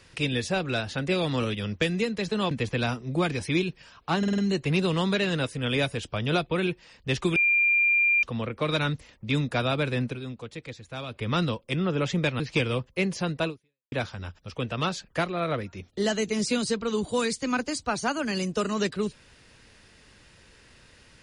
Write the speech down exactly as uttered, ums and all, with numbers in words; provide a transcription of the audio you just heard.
Quien les habla, Santiago Morollón. Pendientes de, no, de la Guardia Civil, han detenido a un hombre de nacionalidad española por el descubrimiento, como recordarán, de un cadáver dentro de un coche que se estaba quemando en uno de los invernadero izquierdo en Santa Lucía. Nos cuenta más Carla Larrabeiti. La detención se produjo este martes pasado en el entorno de Cruz.